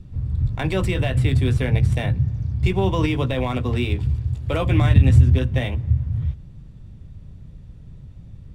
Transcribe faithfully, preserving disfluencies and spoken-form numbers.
I'm guilty of that too, to a certain extent. People will believe what they want to believe, but open-mindedness is a good thing.